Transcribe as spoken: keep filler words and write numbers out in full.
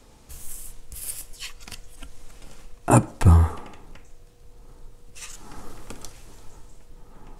Hop.